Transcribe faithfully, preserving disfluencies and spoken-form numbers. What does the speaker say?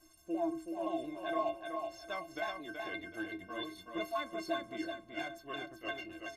form, form at all, at all. Stuff that in your keg, you're drinking gross. But a five percent beer, that's where the perfection is.